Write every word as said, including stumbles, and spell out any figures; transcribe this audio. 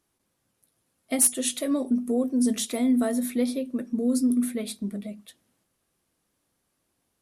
Äste, Stämme und Boden sind stellenweise flächig mit Moosen und Flechten bedeckt.